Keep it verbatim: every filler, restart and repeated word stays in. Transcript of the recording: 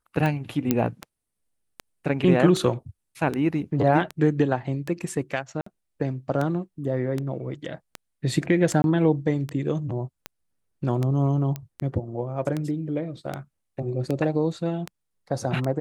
tranquilidad. Tranquilidad. Incluso Salir y... ya di- desde la gente que se casa temprano, ya yo ahí no voy ya. Decir que casarme a los veintidós no. No, no, no, no, no. Me pongo a aprender inglés, o sea, tengo esa otra cosa, casarme